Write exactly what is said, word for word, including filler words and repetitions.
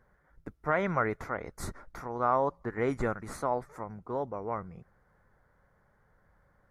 The primary threats throughout the region result from global warming.